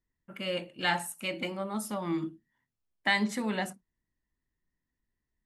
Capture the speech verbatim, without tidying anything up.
porque las que tengo no son tan chulas.